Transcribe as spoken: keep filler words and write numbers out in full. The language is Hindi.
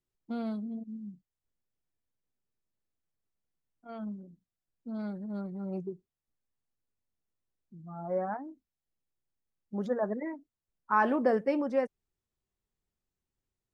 हम्म हम्म हम्म हम्म हम्म हम्म, वाह यार। मुझे लग रहा है आलू डलते ही मुझे